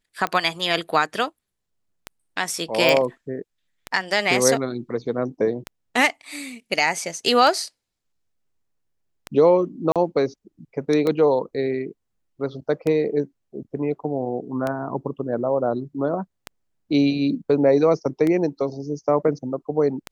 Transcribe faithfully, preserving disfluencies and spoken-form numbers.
japonés nivel cuatro, así que Oh, qué, ando en qué eso. bueno, impresionante. Gracias. ¿Y vos? Yo, no, pues, ¿qué te digo yo? Eh, resulta que he, he tenido como una oportunidad laboral nueva y pues me ha ido bastante bien, entonces he estado pensando como en